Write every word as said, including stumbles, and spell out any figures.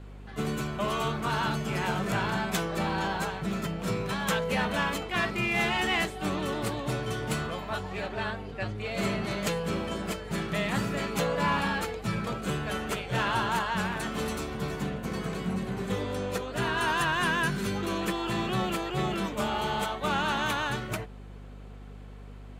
Oh, magia blanca, magia blanca tienes tú, oh, magia blanca tienes tú, me haces llorar con tu cantidad.